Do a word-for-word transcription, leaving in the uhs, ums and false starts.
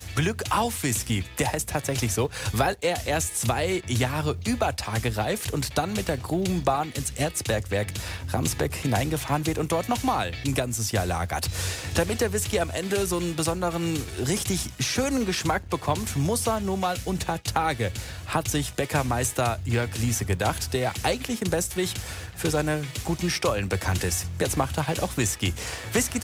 Glück auf Whisky, der heißt tatsächlich so, weil er erst zwei Jahre über Tage reift und dann mit der Grubenbahn ins Erzbergwerk Ramsbeck hineingefahren wird und dort nochmal ein ganzes Jahr lagert. Damit der Whisky am Ende so einen besonderen, richtig schönen Geschmack bekommt, muss er nun mal unter Tage, hat sich Bäckermeister Jörg Liese gedacht, der eigentlich in Bestwig für seine guten Stollen bekannt ist. Jetzt macht er halt auch Whisky. Whisky